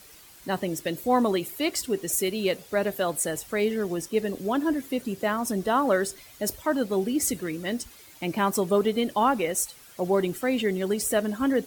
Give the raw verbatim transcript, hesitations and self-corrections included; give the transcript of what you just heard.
Nothing's been formally fixed with the city, yet Bredefeld says Fraser was given one hundred fifty thousand dollars as part of the lease agreement, and council voted in August, awarding Fraser nearly seven hundred